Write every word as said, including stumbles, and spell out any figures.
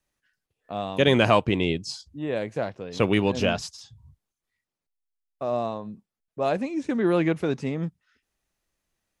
Um, Getting the help he needs. Yeah, exactly. So we will and, jest. Um, but I think he's gonna be really good for the team.